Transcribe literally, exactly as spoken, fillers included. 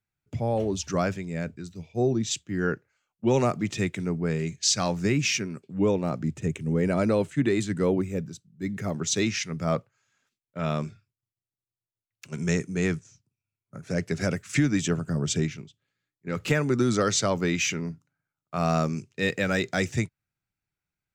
Paul is driving at is the Holy Spirit will not be taken away. Salvation will not be taken away. Now, I know a few days ago we had this big conversation about, um, it may, may have, in fact, I've had a few of these different conversations. You know, can we lose our salvation? Um, and, and I, I think